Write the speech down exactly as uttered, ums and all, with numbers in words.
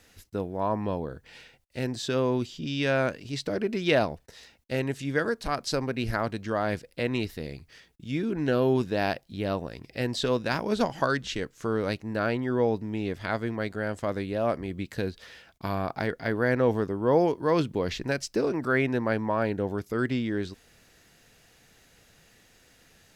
the lawnmower. And so he uh, he started to yell. And if you've ever taught somebody how to drive anything, you know that yelling. And so that was a hardship for like nine-year-old me of having my grandfather yell at me because uh, I, I ran over the ro- rose bush. And that's still ingrained in my mind over thirty years.